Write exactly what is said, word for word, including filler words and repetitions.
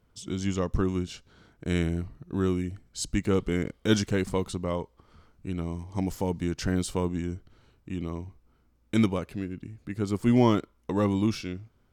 is use our privilege and really speak up and educate folks about, you know, homophobia, transphobia, you know, in the black community. Because if we want a revolution,